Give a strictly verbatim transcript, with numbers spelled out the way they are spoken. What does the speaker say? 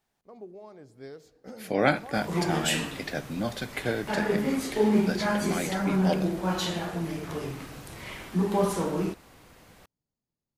For at that time it had not occurred to him that it might be Oliver.